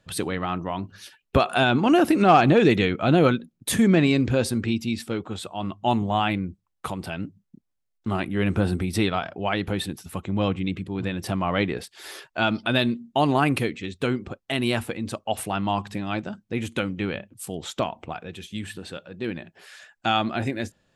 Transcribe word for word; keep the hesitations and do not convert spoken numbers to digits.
opposite way around wrong. But um, well, no, I think, no, I know they do. I know too many in-person P Ts focus on online content. Like, you're an in-person P T, like, why are you posting it to the fucking world? You need people within a ten mile radius. Um, and then online coaches don't put any effort into offline marketing either. They just don't do it, full stop. Like, they're just useless at, at doing it. Um, I think there's